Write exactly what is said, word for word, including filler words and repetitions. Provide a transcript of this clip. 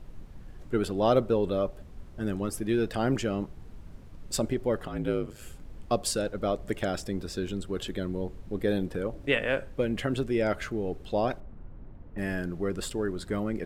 But it was a lot of build-up, and then once they do the time jump, some people are kind of upset about the casting decisions, which again we'll we'll get into. Yeah, yeah. But in terms of the actual plot and where the story was going, it